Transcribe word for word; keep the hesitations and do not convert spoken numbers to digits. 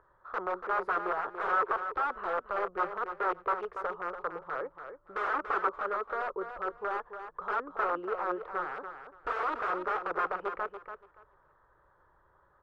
সমগ্ৰ জামিয়া আৰু উত্তৰ ভাৰতৰ বৃহৎ ঔদ্যোগিক চহৰসমূহৰ বায়ু প্ৰদূষণৰ পৰা উদ্ভৱ হোৱা ঘন কুঁৱলী আৰু ধোঁৱা প্ৰায় গংগা অৱবাহিকাত